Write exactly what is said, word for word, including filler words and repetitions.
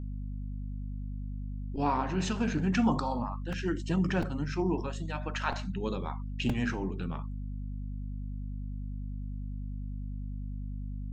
哇，这个消费水平这么高吗？但是柬埔寨可能收入和新加坡差挺多的吧，平均收入对吗？